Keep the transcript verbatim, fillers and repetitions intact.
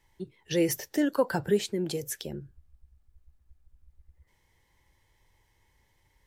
że jest tylko kapryśnym dzieckiem.